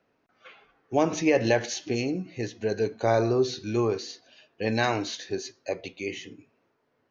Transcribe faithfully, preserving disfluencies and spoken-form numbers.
Once he had left Spain, his brother Carlos Luis renounced his abdication.